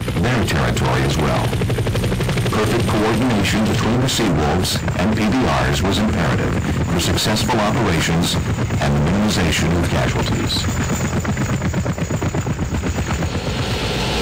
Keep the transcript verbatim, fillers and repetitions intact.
their territory as well. Perfect coordination between the Seawolves and P B Rs was imperative for successful operations and the minimization of casualties.